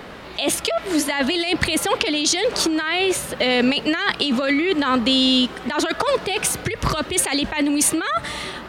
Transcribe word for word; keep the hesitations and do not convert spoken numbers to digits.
Est-ce que vous avez l'impression que les jeunes qui naissent euh, maintenant évoluent dans, des, dans un contexte plus propice à l'épanouissement